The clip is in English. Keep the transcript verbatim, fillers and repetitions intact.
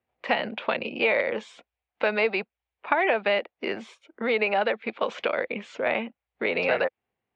ten, twenty years. But maybe part of it is reading other people's stories, right? Reading right. other